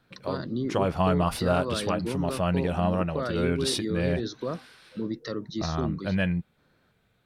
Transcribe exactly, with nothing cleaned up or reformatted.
I drove home after that, just waiting for my phone to get home. I don't know what to do, just sitting there. Um, and then